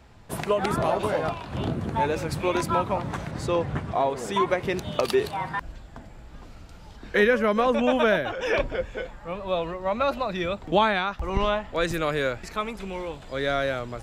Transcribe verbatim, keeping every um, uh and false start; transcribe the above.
Explore this Mao Kong. Yeah, let's explore this Mao Kong. So I'll see you back in a bit. Hey, that's Ramel's move, eh? Well, Ramel's not here. Why, ah? I don't know, eh? Why is he not here? He's coming tomorrow. Oh, yeah, yeah. Must